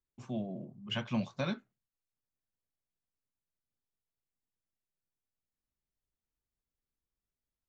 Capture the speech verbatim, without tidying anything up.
بتشوفه بشكل مختلف.